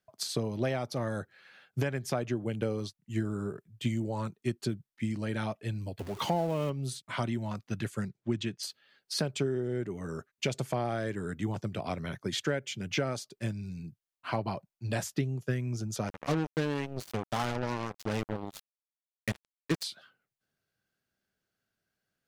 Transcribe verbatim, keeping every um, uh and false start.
So layouts are then inside your windows, your, do you want it to be laid out in multiple columns? How do you want the different widgets centered or justified? Or do you want them to automatically stretch and adjust? And how about nesting things inside other things? So dialogues, labels. And it's